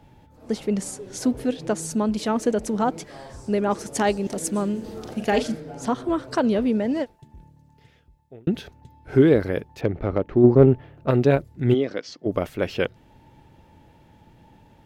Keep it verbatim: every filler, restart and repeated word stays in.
Ich finde es super, dass man die Chance dazu hat und eben auch zu zeigen, dass man die gleichen Sachen machen kann, ja, wie Männer. Und höhere Temperaturen an der Meeresoberfläche.